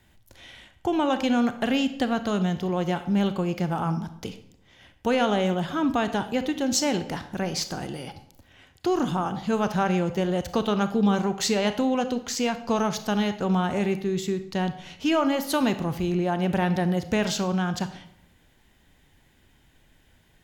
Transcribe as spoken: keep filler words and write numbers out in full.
Kummallakin on riittävä toimeentulo ja melko ikävä ammatti. Pojalla ei ole hampaita ja tytön selkä reistailee. Turhaan he ovat harjoitelleet kotona kumarruksia ja tuuletuksia, korostaneet omaa erityisyyttään, hioneet someprofiiliaan ja brändänneet persoonaansa.